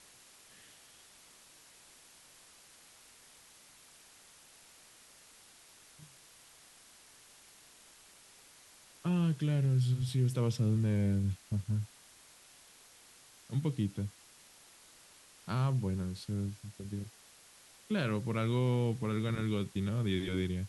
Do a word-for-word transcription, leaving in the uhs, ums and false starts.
Ah, claro, eso sí está basado en el... Ajá, un poquito. Ah, bueno, eso es entendible. Claro, por algo, por algo en el GOTY, ¿no? Yo, yo diría.